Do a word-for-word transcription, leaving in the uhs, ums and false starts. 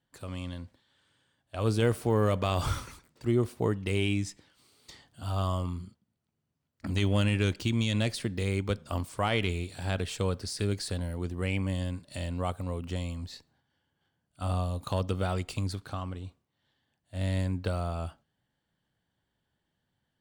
coming. And I was there for about three or four days. Um, they wanted to keep me an extra day, but on Friday I had a show at the Civic Center with Raymond and Rock and Roll James, uh, called the Valley Kings of Comedy. And uh,